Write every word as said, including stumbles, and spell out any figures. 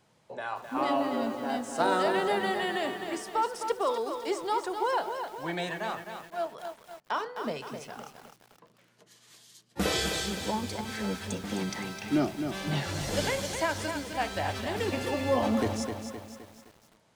Now, no, no, no, no, no, no, no, no, no. Responsible is not a word. We made it up. Well, unmake it up. You won't ever with Dick Van Dyke. No, no. No. The Vengeance House doesn't look like that. No, no, it's all wrong. It's, it's, it's, it's.